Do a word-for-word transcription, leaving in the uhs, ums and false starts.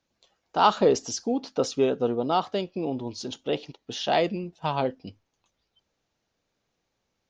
Daher ist es gut, dass wir darüber nachdenken und uns entsprechend bescheiden verhalten.